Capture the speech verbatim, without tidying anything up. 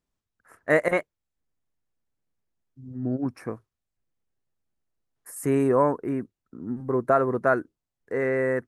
Eh, eh, mucho. Sí, oh, y brutal, brutal. Eh,